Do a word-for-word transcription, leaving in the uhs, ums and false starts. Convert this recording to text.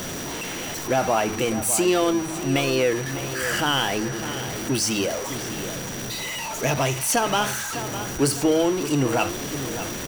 Rabbi Ben Zion Meir Chai Uziel. Rabbi Tzemach was born in Rav